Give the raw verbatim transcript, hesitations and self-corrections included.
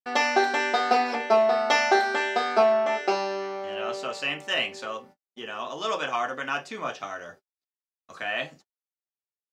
You know, so same thing. So, you know, a little bit harder, but not too much harder. Okay?